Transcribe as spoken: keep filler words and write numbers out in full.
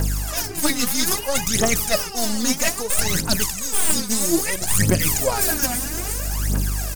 Venez vivre en direct en méga concert avec les Silour et les Super Étoiles.